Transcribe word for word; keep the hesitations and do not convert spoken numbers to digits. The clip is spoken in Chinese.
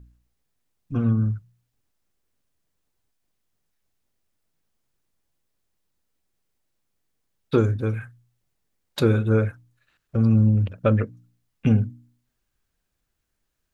嗯对对对对，嗯，反正嗯。